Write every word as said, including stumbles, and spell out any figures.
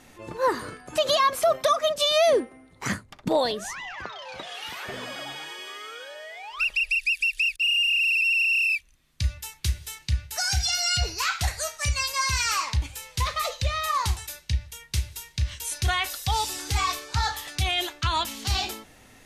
Tiki, I'm still talking to you! Boys.